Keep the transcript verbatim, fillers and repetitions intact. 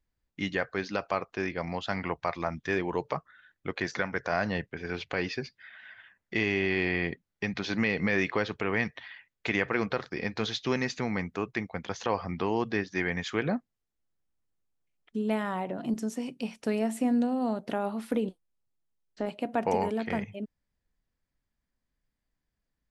y ya pues la parte, digamos, angloparlante de Europa, lo que es Gran Bretaña y pues esos países. Eh, entonces me, me dedico a eso, pero ven, quería preguntarte, entonces tú en este momento te encuentras trabajando desde Venezuela. Claro, entonces estoy haciendo trabajo freelance. Sabes que a partir de Ok, la pandemia